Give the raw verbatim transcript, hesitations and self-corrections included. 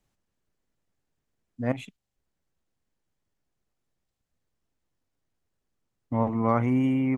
ماشي. والله